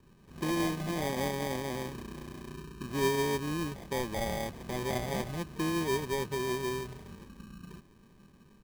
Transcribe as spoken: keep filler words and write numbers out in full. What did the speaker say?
गोरी सदा सदा